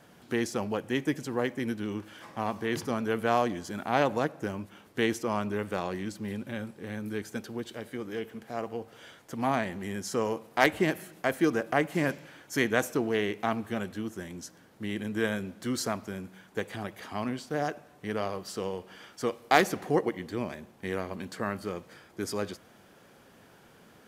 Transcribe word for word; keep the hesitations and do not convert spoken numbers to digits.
based on what they think is the right thing to do, uh, based on their values. And I elect them based on their values, I mean, and, and the extent to which I feel they're compatible to mine. I mean, so I can't, I feel that I can't say that's the way I'm gonna do things, I mean, and then do something that kind of counters that, you know, so, so I support what you're doing, you know, in terms of this legislation.